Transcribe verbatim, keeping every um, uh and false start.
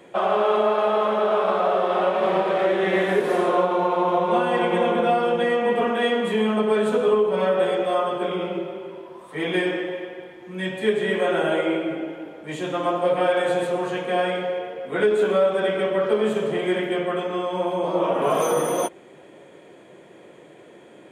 നിത്യജീവനായി വിശുദ്ധ മർമ്മകാലെ ശുശ്രൂഷയ്ക്കായി വിളിച്ചു വേർതിരിക്കപ്പെട്ട് വിശുദ്ധീകരിക്കപ്പെടുന്നു.